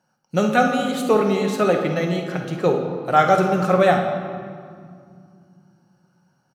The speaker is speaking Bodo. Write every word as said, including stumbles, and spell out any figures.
नोंथांनि स्ट'रनि सोलायफिन्नायनि खान्थिखौ रागा जोंनो ओंखारबाय आं।